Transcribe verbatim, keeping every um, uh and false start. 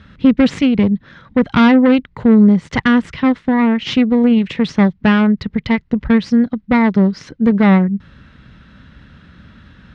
He proceeded, with irate coolness, to ask how far she believed herself bound to protect the person of Baldos, the guard.